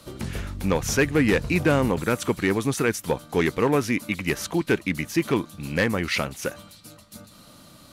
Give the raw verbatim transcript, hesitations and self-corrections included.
No Segway je idealno gradsko prijevozno sredstvo koje prolazi i gdje skuter i bicikl nemaju šanse.